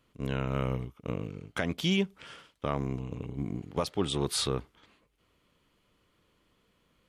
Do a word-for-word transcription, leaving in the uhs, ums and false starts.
коньки, там, воспользоваться